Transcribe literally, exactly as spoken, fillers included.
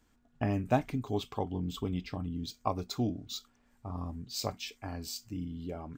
And that can cause problems when you're trying to use other tools, um, such as the um,